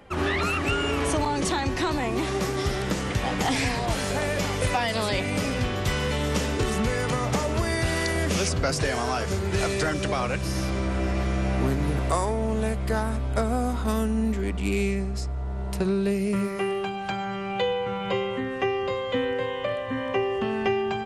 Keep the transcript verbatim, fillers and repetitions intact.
It's a long time coming. Finally. This is the best day of my life. I've dreamt about it. When you only got a hundred years to live.